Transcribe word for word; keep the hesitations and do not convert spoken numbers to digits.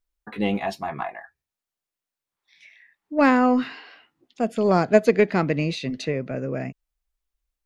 marketing as my minor. Wow. That's a lot. That's a good combination too, by the way.